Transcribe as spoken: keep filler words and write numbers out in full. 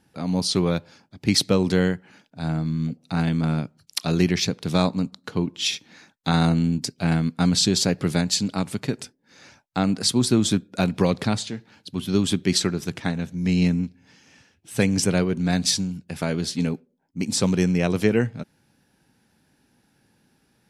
I'm also a, a peace builder. Um, I'm a, a leadership development coach, and um, I'm a suicide prevention advocate. And I suppose those would, and broadcaster. I suppose those would be sort of the kind of main things that I would mention if I was, you know, meeting somebody in the elevator.